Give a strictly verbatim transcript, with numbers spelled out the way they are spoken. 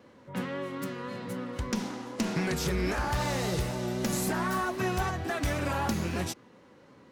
Начинай забывать номера.